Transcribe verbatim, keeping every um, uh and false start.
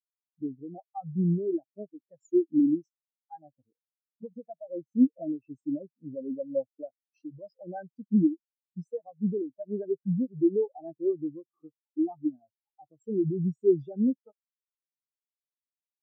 de vraiment abîmer la pompe et casser l'hélice à l'intérieur. Pour cet appareil-ci, on est chez Siemens, vous avez également cela chez Bosch, on a un petit tuyau qui sert à vider l'eau, car vous avez toujours de l'eau à l'intérieur de votre lave-linge. Attention, ne dévissez jamais